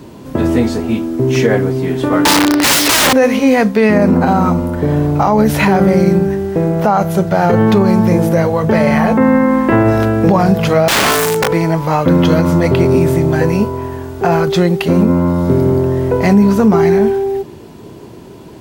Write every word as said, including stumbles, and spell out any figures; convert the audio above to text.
The things that he shared with you as far as... That he had been um, always having thoughts about doing things that were bad. One, drugs, being involved in drugs, making easy money, uh, drinking, and he was a minor.